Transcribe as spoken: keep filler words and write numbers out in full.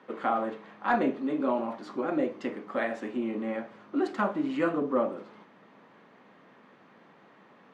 for college. I make them, they going off to school. I make take a class or here and there. But let's talk to these younger brothers.